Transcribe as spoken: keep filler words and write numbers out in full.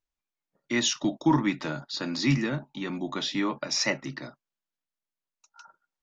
És cucúrbita, senzilla i amb vocació ascètica.